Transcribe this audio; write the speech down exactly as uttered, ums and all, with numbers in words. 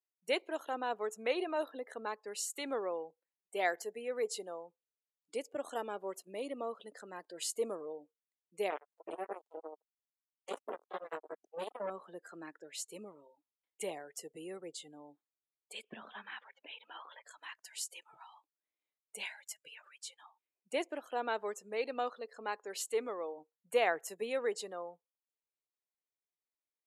Dit programma wordt mede mogelijk gemaakt door Stimmerol. Dare to be original. Dit programma wordt mede mogelijk gemaakt door Stimmerol. Dare to be original. Dit programma wordt mede mogelijk gemaakt door Stimmerol. Dare to be original. Dit programma wordt mede mogelijk gemaakt door Stimmerol. Dare to be original. Dit programma wordt mede mogelijk gemaakt door Stimmerol. Dare to be original.